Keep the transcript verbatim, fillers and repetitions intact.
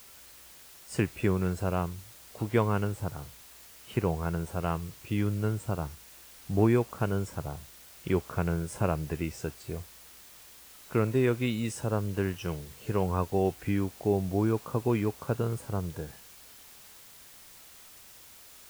슬피 우는 사람, 구경하는 사람, 희롱하는 사람, 비웃는 사람, 모욕하는 사람, 욕하는 사람들이 있었지요. 그런데 여기 이 사람들 중 희롱하고 비웃고 모욕하고 욕하던 사람들,